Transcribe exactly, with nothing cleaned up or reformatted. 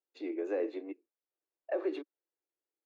antigas, é, de mi é porque de